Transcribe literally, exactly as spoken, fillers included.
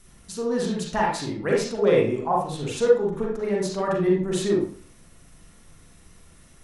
As the lizard's taxi raced away, the officer circled quickly and started in pursuit.